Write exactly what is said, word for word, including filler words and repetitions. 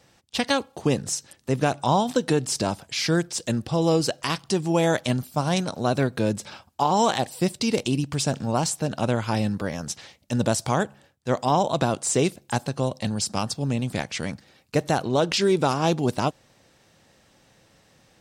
Check out Quince. They've got all the good stuff, shirts and polos, activewear, and fine leather goods, all at fifty to eighty percent less than other high-end brands. And the best part? They're all about safe, ethical, and responsible manufacturing. Get that luxury vibe without...